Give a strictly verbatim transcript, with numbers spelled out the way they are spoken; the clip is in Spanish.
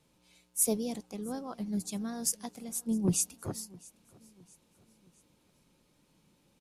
Se vierte luego en los llamados atlas lingüísticos.